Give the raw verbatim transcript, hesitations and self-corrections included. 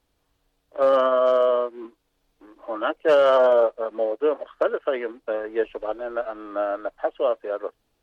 هناك مواضيع مختلفة يجب علينا أن نبحثها في هذا